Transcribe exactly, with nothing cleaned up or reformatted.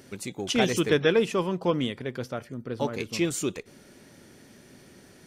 Cu cinci sute de lei și o vând cu o mie. Cred că ăsta ar fi un preț okay, mai rezonat. cinci sute.